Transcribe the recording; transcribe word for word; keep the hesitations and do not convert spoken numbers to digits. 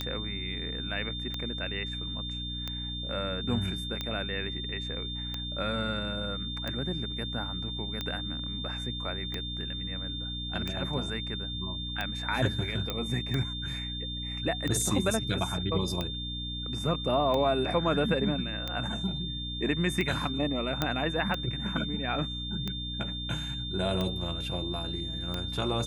قوي، اللعيبه كتير كلت عليه عيش في الماتش. آه دومفريز ده كل عليه عيش قوي. آه الواد اللي بجد عندكم بجد أهم- بحسدكوا عليه بجد، لامين يامال ده انا مش يامال عارف هو طبعا. ازاي كده، اه انا مش عارف بجد هو ازاي كده. لا انت ميسي بتاخد ميسي بالك كان بس محميه وهو صغير. بالظبط. اه هو الحمى ده تقريبا انا يا ريت ميسي كان حماني، ولا انا عايز اي حد كان يحميني يا عم. لا الواد ما شاء الله عليه، يعني أنا ان شاء الله